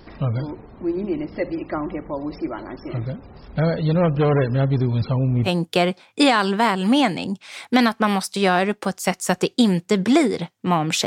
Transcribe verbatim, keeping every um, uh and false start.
tänker i all välmening, men att man måste göra det på ett sätt så att det inte blir momshame.